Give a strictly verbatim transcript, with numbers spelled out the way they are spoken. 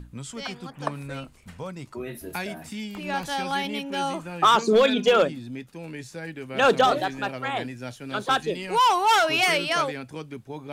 Nous souhaitons tout le monde bonne écoute. Haïti, Nations Unies, président Jovenel Moïse met ton message de base à l'Organisation des Nations Unies. Whoa, whoa, yeah, yo. Entre autres de programmes